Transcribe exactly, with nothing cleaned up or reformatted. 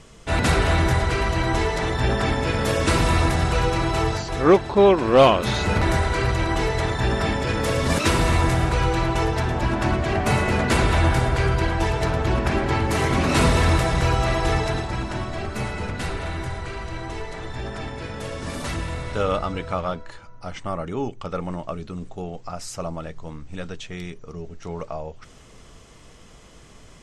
رک و راست. د امریکا غږ آشنا رادیو قدرمنو اوریدونکو السلام علیکم. هیله ده چې روغ جوړ او